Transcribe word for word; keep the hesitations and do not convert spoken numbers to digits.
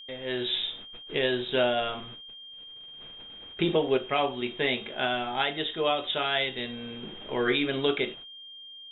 is is um, people would probably think. Uh, I just go outside and or even look at